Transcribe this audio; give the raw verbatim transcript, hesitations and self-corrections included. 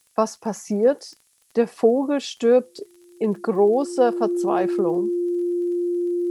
Was passiert? Der Vogel stirbt in großer Verzweiflung.